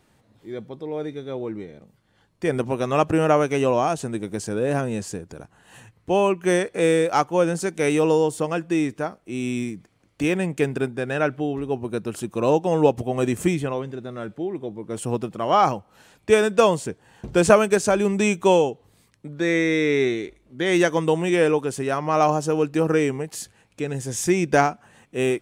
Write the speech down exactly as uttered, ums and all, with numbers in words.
Y después tú lo dices que volvieron. ¿Entiendes? Porque no es la primera vez que ellos lo hacen, de que, que se dejan y etcétera. Porque eh, acuérdense que ellos los dos son artistas y tienen que entretener al público, porque el psicólogo con, lo, con edificio no va a entretener al público, porque eso es otro trabajo. ¿Entiendes? Entonces, ustedes saben que sale un disco de, de ella con Don Miguelo que se llama La Hoja se volteó Remix, que necesita... Eh,